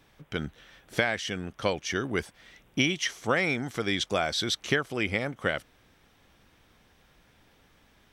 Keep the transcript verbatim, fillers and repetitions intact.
and fashion culture, with each frame for these glasses carefully handcrafted.